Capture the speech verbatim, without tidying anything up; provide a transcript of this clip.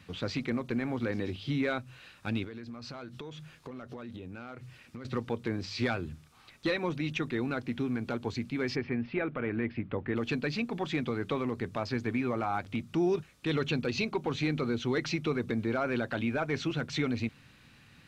Así que no tenemos la energía a niveles más altos con la cual llenar nuestro potencial. Ya hemos dicho que una actitud mental positiva es esencial para el éxito, que el ochenta y cinco por ciento de todo lo que pasa es debido a la actitud, que el ochenta y cinco por ciento de su éxito dependerá de la calidad de sus acciones.